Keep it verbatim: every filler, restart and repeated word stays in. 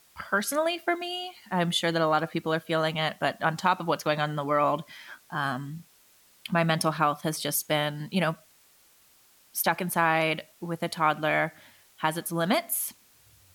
personally for me. I'm sure that a lot of people are feeling it, but on top of what's going on in the world, um, my mental health has just been, you know, stuck inside with a toddler has its limits.